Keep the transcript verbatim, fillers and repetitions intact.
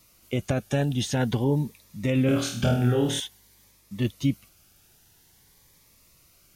est atteinte du syndrome d'Ehlers-Danlos de type